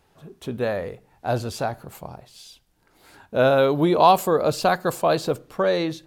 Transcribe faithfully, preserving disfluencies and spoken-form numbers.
today as a sacrifice. Uh, we offer a sacrifice of praise